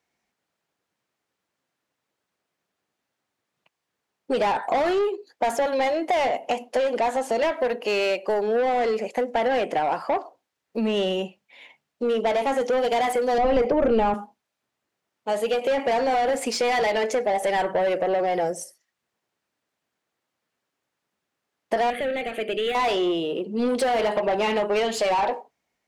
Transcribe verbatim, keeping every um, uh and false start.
Mira, hoy casualmente estoy en casa sola porque como hubo el, está el paro de trabajo, mi, mi pareja se tuvo que quedar haciendo doble turno. Así que estoy esperando a ver si llega la noche para cenar por hoy, por lo menos. Trabajé en una cafetería y muchos de los compañeros no pudieron llegar.